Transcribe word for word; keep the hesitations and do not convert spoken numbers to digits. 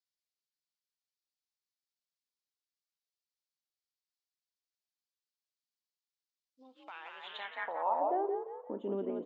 Não faz, a gente acorda, continua dentro